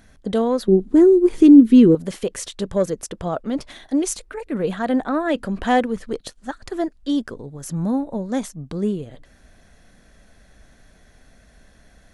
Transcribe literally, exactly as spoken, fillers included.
The doors were well within view of the fixed deposits department, and Mister Gregory had an eye compared with which that of an eagle was more or less bleared.